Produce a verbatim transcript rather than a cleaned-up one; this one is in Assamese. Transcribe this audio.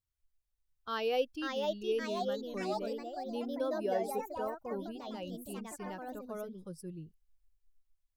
আই আই টি দিল্লীয়ে নিৰ্মাণ কৰিলে নিম্ন ব্যয়যুক্ত ক'ভিড নাইণ্টিন চিনাক্তকৰণ সঁজুলি